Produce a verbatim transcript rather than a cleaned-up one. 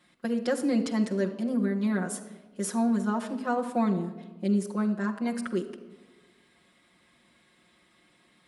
But he doesn't intend to live anywhere near us. His home is off in California, and he's going back next week.